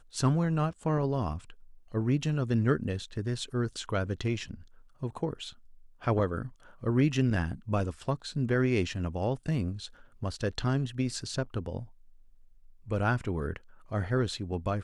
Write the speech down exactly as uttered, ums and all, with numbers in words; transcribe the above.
Somewhere not far aloft, a region of inertness to this Earth's gravitation, of course. However, a region that, by the flux and variation of all things, must at times be susceptible. But afterward, our heresy will bifurcate.